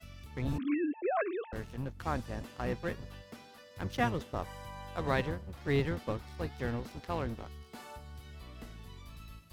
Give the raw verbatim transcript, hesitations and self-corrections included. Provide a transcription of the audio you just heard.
bringing the version of content I have written. I'm Shadowspuff, a writer and creator of books like journals and coloring books.